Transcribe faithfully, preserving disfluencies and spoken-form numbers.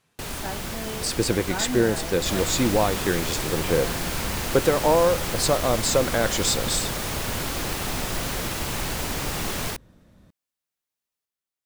specific experience of this, and you'll see why here in just a little bit. But there are um, some actresses